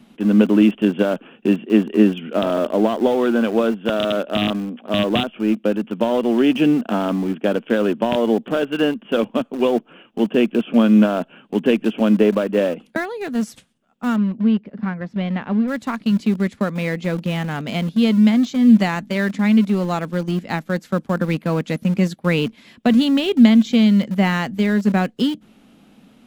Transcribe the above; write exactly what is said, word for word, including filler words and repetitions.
in the Middle East is uh, is is, is uh, a lot lower than it was uh, um, uh, last week, but it's a volatile region. Um, we've got a fairly volatile president, so we'll we'll take this one uh, we'll take this one day by day. Earlier this um, week, Congressman, we were talking to Bridgeport Mayor Joe Ganim, and he had mentioned that they're trying to do a lot of relief efforts for Puerto Rico, which I think is great. But he made mention that there's about eight